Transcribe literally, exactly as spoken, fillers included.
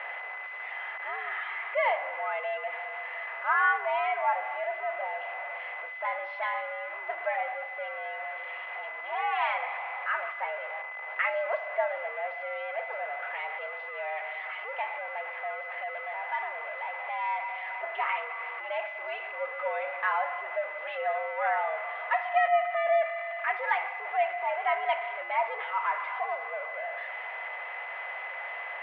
Good morning. Oh man, what a beautiful day. The sun is shining, the birds are singing, and man, I'm excited. I mean, we're still in the nursery and it's a little cramped in here. I think I feel my toes curling up. I don't really like that. But guys, next week we're going out to the real world. Aren't you guys excited? Aren't you like super excited? I mean, like, imagine how our toes will feel.